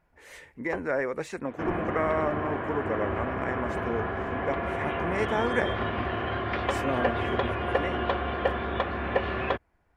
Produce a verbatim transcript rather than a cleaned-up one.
現在、私たちの子供からの頃から考えますと、約ひゃくメーターぐらい砂の広がりですね。